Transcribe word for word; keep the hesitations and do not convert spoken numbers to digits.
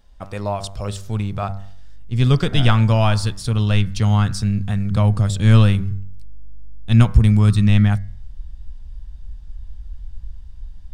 up their lives post-footy. But if you look at the young guys that sort of leave Giants and, and Gold Coast early, and not putting words in their mouth,